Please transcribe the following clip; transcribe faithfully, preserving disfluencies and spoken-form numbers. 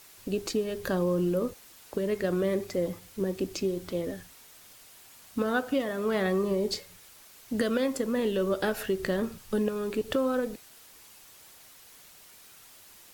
gitye ka olo kwede gamente ma gitye iteda. Mwaka pyera ang'wen ang'ech, gamente ma ilobo Afrika onongo gitoro